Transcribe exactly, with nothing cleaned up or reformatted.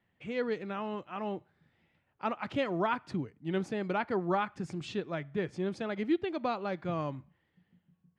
hear it and I don't, I don't, I don't, I can't rock to it. You know what I'm saying? But I could rock to some shit like this. You know what I'm saying? Like if you think about like, um,